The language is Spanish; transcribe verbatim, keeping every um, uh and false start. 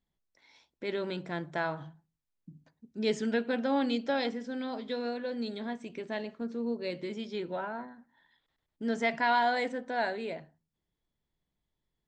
pero me encantaba. Y es un recuerdo bonito, a veces uno, yo veo los niños así que salen con sus juguetes y llego a, no se ha acabado eso todavía.